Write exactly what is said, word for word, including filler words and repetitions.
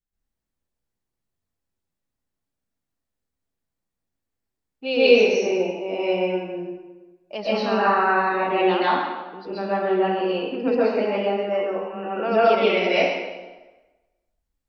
Sí, Sí, sí, em, es es una una realidad, realidad, es es una una realidad realidad que que muchos creyentes lo, no, no lo quieren ver.